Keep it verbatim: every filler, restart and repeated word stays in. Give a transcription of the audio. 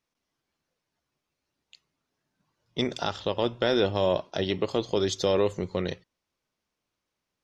این اخلاقات بده ها اگه بخواد خودش تعارف میکنه